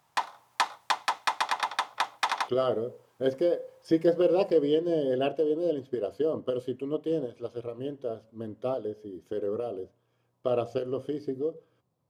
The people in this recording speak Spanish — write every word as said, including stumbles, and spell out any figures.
Claro, es que sí que es verdad que viene, el arte viene de la inspiración, pero si tú no tienes las herramientas mentales y cerebrales para hacerlo físico,